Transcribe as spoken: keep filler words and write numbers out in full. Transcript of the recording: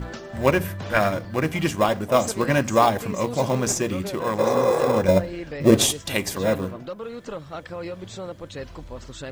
What if uh, what if you just ride with us? We're gonna drive from Oklahoma City to Orlando, Florida, which takes forever.